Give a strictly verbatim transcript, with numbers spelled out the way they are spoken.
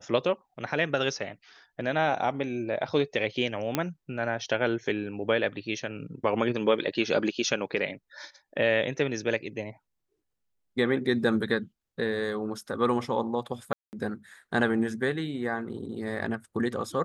فلاتر، وانا حاليا بدرسها يعني، ان انا اعمل اخد التراكين عموما، ان انا اشتغل في الموبايل ابلكيشن، برمجه الموبايل ابلكيشن وكده يعني. آه، انت بالنسبه لك ايه الدنيا؟ جميل جدا بجد. آه، ومستقبله ما شاء الله تحفة جدا. أنا بالنسبة لي يعني آه، أنا في كلية آثار.